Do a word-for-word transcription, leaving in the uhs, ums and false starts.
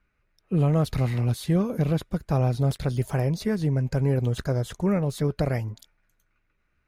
La nostra relació és respectar les nostres diferències i mantenir-nos cadascun en el seu terreny.